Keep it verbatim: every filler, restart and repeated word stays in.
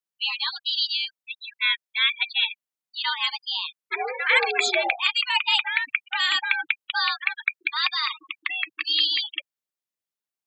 We are now beating you, and you have not a chance. You don't have a chance. Happy birthday from Bubba. Bye-bye.